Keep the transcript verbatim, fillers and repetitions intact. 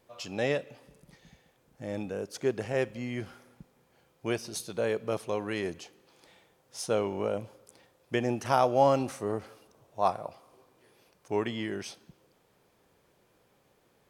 Jeanette, and uh, it's good to have you with us today at Buffalo Ridge. So, uh, been in Taiwan for a while, forty years.